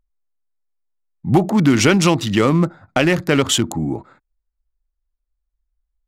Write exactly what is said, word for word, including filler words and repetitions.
Beaucoup de jeunes gentilshommes allèrent à leur secours.